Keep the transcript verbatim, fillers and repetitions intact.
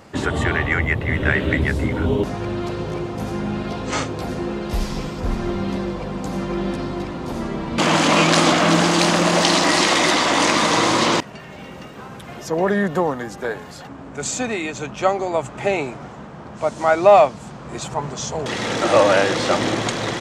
Cessazione di ogni attività impegnativa. So what are you doing these days? The city is a jungle of pain, but my love is from the soul. Oh, that is something.